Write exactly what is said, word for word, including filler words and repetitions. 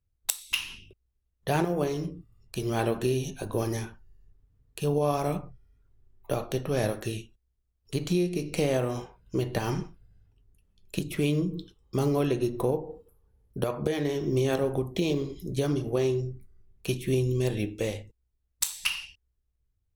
Dano weng kinywalogi agonya ki woro dok ki twerogi gitye ki kero me tam ki cwiny ma ngoligi kop dok bene myero gutim jami weng ki cwiny me ribbe.